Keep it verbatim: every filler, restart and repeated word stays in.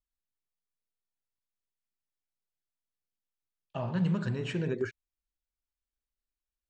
哦，那你们肯定去那个就是